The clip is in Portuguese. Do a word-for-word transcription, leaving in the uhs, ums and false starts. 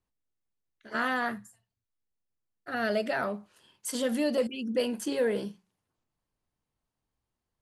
Ah, ah, legal. Você já viu The Big Bang Theory?